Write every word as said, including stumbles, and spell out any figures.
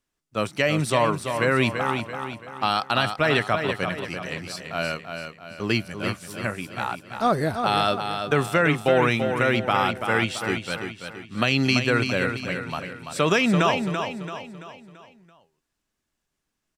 Those games, Those games are, are very, very bad. Uh, and I've played uh, a couple played of N F T games. games. Uh, uh, believe me, they're very bad. Oh, yeah. Uh, uh, they're very boring, boring very bad, very stupid. Very stupid. Mainly, Mainly they're there to make money. So they know. So they know.